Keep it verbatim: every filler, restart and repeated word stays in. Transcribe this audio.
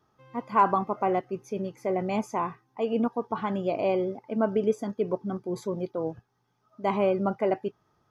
At habang papalapit si Nick sa lamesa, ay inukupahan ni Yael ay mabilis ang tibok ng puso nito dahil magkalapit